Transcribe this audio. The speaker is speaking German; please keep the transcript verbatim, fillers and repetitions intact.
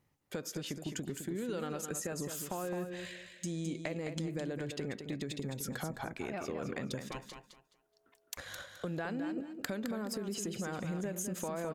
plötzliche gute Gefühl, sondern das ist ja so voll die Energiewelle, durch den, die durch den ganzen Körper geht, so im Endeffekt. Und dann könnte man natürlich sich mal hinsetzen vorher